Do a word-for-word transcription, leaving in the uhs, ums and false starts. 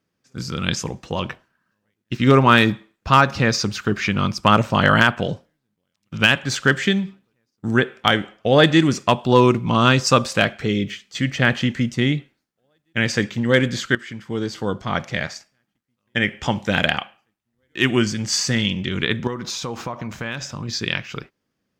This is a nice little plug. If you go to my podcast subscription on Spotify or Apple, that description, I all I did was upload my Substack page to ChatGPT, and I said, can you write a description for this for a podcast? And it pumped that out. It was insane, dude. It wrote it so fucking fast. Let me see, actually.